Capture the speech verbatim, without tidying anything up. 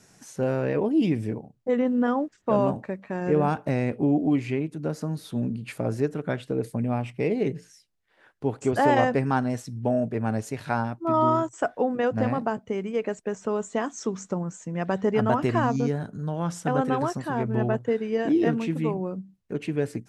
Nossa, é horrível. Ele não Eu não. foca, Eu, cara. a- é, o, o jeito da Samsung de fazer trocar de telefone, eu acho que é esse. Porque o celular É, permanece bom, permanece rápido, nossa, o meu tem uma né? bateria que as pessoas se assustam assim. Minha bateria A não acaba. bateria, nossa, a Ela bateria não da Samsung é acaba, minha boa. bateria E é eu muito tive, boa. eu tive essa